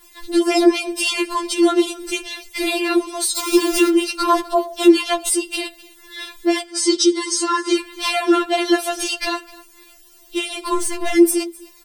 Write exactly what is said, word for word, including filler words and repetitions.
Dove la mente è continuamente crea uno squilibrio nel corpo e nella psiche. Beh, se ci pensate, è una bella fatica. E le conseguenze